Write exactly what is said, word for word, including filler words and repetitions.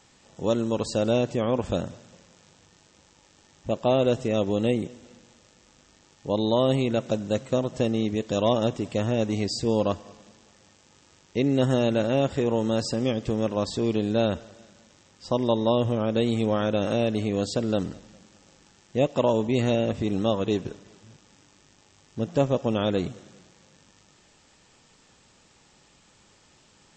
والمرسلات عرفا، فقالت: يا بني والله لقد ذكرتني بقراءتك هذه السورة، إنها لآخر ما سمعت من رسول الله صلى الله عليه وعلى آله وسلم يقرأ بها في المغرب. متفق عليه.